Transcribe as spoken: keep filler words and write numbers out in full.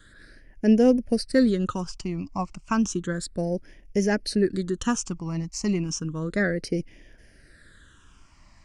And though the postilion costume of the fancy dress ball is absolutely detestable in its silliness and vulgarity,